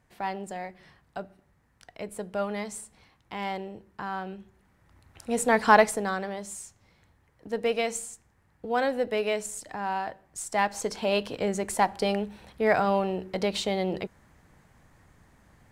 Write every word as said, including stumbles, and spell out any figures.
Friends are, a, it's a bonus, and um, I guess Narcotics Anonymous, the biggest, one of the biggest uh, steps to take is accepting your own addiction and